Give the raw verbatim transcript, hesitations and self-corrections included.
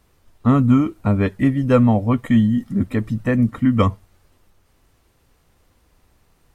Un d'eux avait évidemment recueilli le capitaine Clubin.